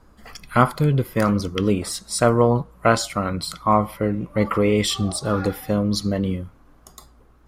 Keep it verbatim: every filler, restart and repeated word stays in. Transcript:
After the film's release, several restaurants offered recreations of the film's menu.